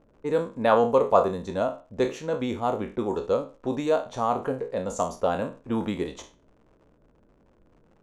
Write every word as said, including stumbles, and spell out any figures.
ഇരം November പതിനഞ്ചിന് ദക്ഷിണ ബീഹാർ വിട്ടുകൊടുത്ത് പുതിയ ജാർഖണ്ഡ് എന്ന സംസ്ഥാനം രൂപീകരിച്ചു.